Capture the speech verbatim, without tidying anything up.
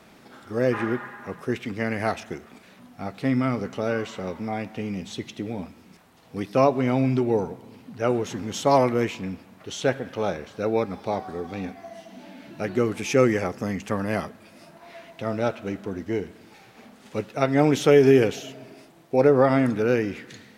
Graduate of Christian County High School. I came out of the class of nineteen in sixty-one. We thought we owned the world. That was a consolidation in the second class. That wasn't a popular event. That goes to show you how things turn out. Turned out to be pretty good. But I can only say this, whatever I am today,